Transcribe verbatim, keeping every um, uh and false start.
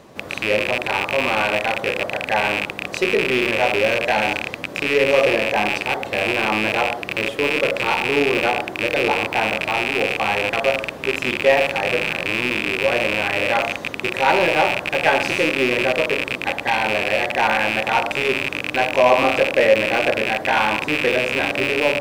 เขียนคำถามเข้ามานะครับเกี่ยวกับอาการชิคเก้นวีนะครับหรืออาการที่เรียกว่าเป็นอาการชักแขนนำนะครับในช่วงที่ปะทะลูกนะครับและก็หลังการปะทะลูกออกไปนะครับว่าวิธีแก้ไขปัญหานี้มีว่าอย่างไรนะครับอีกครั้งนะครับอาการชิคเก้นวีนะครับก็เป็นอาการหลายๆอาการนะครับที่นักกอล์ฟมักจะเป็นนะครับแต่เป็นอาการที่เป็นลักษณะที่เรียกว่า